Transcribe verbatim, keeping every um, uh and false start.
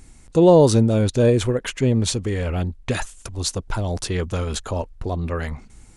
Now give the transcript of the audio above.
The laws in those days were extremely severe, and death was the penalty of those caught plundering.